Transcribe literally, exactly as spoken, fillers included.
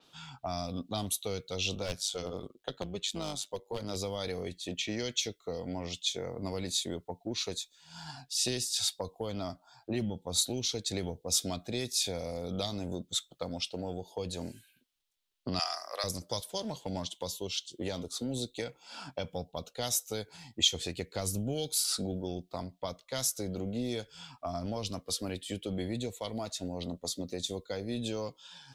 нам стоит ожидать, как обычно, спокойно заваривайте чаечек, можете навалить себе покушать, сесть спокойно, либо послушать, либо посмотреть данный выпуск, потому что мы выходим на разных платформах. Вы можете послушать в Яндекс.Музыке, Apple подкасты, еще всякие Castbox, Google там подкасты и другие. Можно посмотреть в YouTube видео формате, можно посмотреть в ВК видео.